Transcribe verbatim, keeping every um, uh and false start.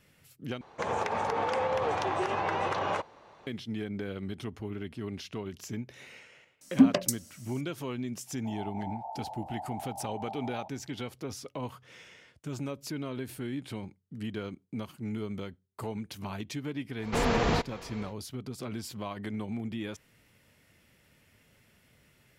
Ja. Menschen, die in der Metropolregion stolz sind. Er hat mit wundervollen Inszenierungen das Publikum verzaubert und er hat es geschafft, dass auch das nationale Feuilleton wieder nach Nürnberg kommt. Weit über die Grenzen der Stadt hinaus wird das alles wahrgenommen und die ersten